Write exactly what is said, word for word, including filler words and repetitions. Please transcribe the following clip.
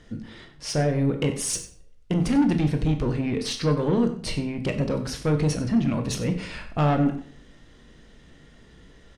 So it's intended to be for people who struggle to get their dog's focus and attention, obviously. Um,